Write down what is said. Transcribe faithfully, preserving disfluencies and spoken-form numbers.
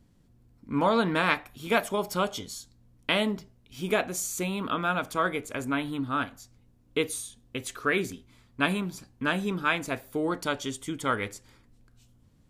Marlon Mack, he got twelve touches, and he got the same amount of targets as Nyheim Hines. It's it's crazy. Nyheim, Nyheim Hines had four touches, two targets.